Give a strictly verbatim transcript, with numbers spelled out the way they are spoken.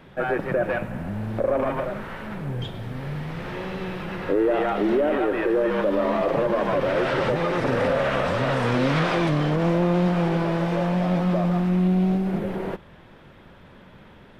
Sitten Rovapere. Ja jäljessä johtava Rovapere yksi.